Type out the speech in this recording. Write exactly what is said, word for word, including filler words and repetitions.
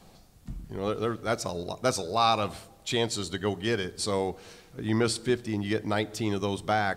You know, there, that's a lot, that's a lot of chances to go get it. So you miss fifty and you get nineteen of those back.